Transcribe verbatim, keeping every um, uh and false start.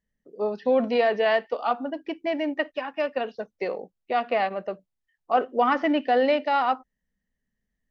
अ, छोड़ दिया जाए तो आप मतलब कितने दिन तक क्या क्या कर सकते हो, क्या क्या है मतलब। और वहां से निकलने का आप